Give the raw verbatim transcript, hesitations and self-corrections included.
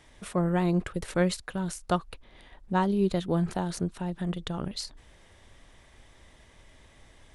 for ranked with first-class stock valued at one thousand five hundred dollars.